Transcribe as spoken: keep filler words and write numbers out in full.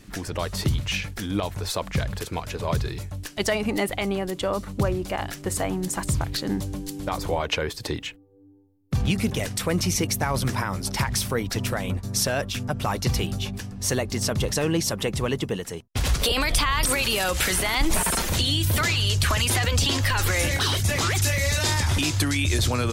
That I teach love the subject as much as I do. I don't think there's any other job where you get the same satisfaction. That's why I chose to teach. You could get twenty-six thousand pounds tax-free to train. Search Apply to Teach. Selected subjects only, subject to eligibility. Gamertag Radio presents E three twenty seventeen coverage. E three is one of